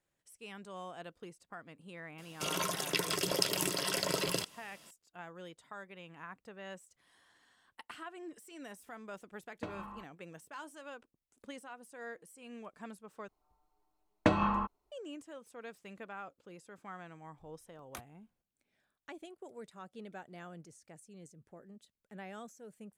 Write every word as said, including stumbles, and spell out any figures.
scandal at a police department here, Antioch. Uh, text, uh, really targeting activists. Having seen this from both the perspective of, you know, being the spouse of a police officer, seeing what comes before, we need to sort of think about police reform in a more wholesale way. I think what we're talking about now and discussing is important. And I also think